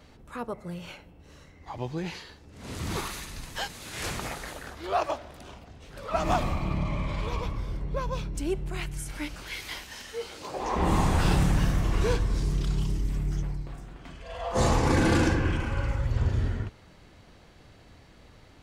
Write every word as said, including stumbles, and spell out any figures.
Probably. Probably? Lava! Lava! Lava! Lava! Deep breaths, Franklin.